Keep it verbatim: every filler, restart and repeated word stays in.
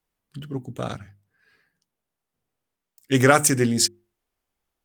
Non ti preoccupare. E grazie dell'ins